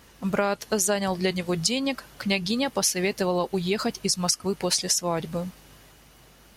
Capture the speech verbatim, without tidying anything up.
Брат занял для него денег, княгиня посоветовала уехать из Москвы после свадьбы.